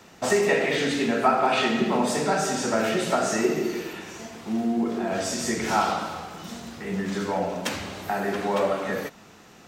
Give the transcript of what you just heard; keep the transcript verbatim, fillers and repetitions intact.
C'est qu'il y a quelque chose qui ne va pas chez nous, mais on ne sait pas si ça va juste passer ou euh, si c'est grave. Et nous devons aller voir quelqu'un.